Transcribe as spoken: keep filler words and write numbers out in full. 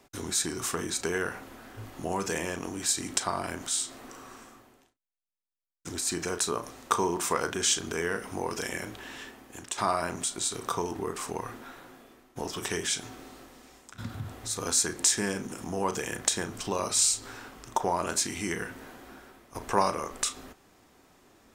And we see the phrase there, more than, and we see times. And we see that's a code for addition there, more than, and times is a code word for multiplication. So I say ten more than, ten plus the quantity here, a product.